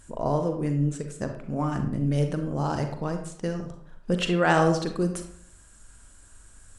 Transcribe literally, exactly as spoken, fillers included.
all the winds except one, and made them lie quite still. But she roused a good